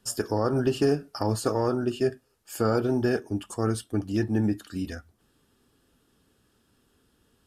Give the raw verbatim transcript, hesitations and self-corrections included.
ordentliche, außerordentliche, fördernde und korrespondierende Mitglieder.